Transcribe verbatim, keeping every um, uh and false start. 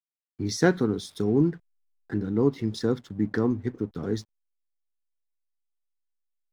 He sat on a stone and allowed himself to become hypnotized